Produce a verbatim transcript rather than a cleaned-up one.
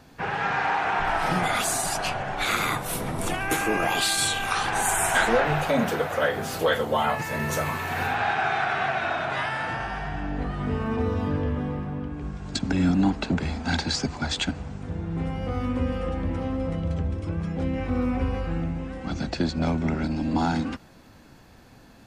Must have the precious. When he came to the place where the wild things are. To be or not to be, that is the question. Whether 'tis nobler in the mind